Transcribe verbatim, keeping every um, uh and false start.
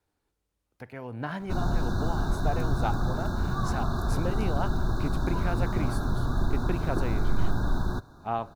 takého nahnevaného Boha starého zákona sa zmenila, keď prichádza Kristus, keď prichádza Ježiš. A